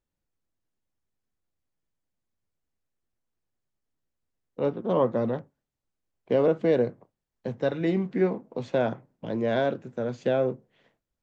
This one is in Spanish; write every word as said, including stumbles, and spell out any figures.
No, esta está bacana. ¿Qué prefieres? ¿Estar limpio? O sea, bañarte, estar aseado.